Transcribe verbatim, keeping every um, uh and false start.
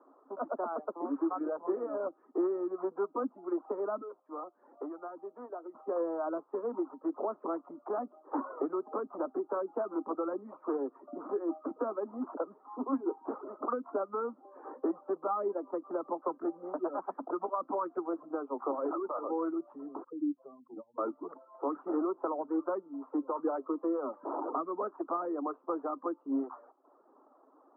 Il est dégueulassé, euh, et mes deux potes, ils voulaient serrer la meuf, tu vois. Et il y en a un des deux, il a réussi à, à la serrer, mais c'était trois sur un clic-clac. Et l'autre pote, il a pété un câble pendant la nuit. Je fais, il fait, putain, vas-y, ça me saoule. Il flotte la meuf. Et il s'est barré, il a claqué la porte en pleine nuit. De bon rapport avec le voisinage encore. Et l'autre, ah, bon, et l'autre, il bouffait les seins. Normal, quoi. Tranquille, et l'autre, ça le rendait dingue, il s'est dormir à côté. Ah, mais moi, c'est pareil. Moi, je sais pas, j'ai un pote qui